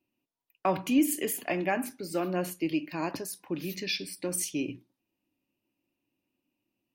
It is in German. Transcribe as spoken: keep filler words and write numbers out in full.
Auch dies ist ein ganz besonders delikates politisches Dossier.